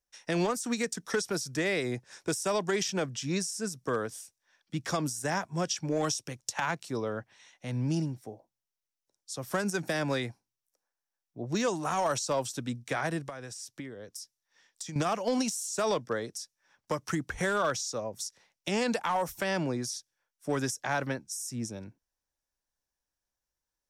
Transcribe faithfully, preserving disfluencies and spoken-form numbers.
And once we get to Christmas Day, the celebration of Jesus' birth becomes that much more spectacular and meaningful. So friends and family, will we allow ourselves to be guided by the Spirit to not only celebrate, but prepare ourselves and our families for this Advent season?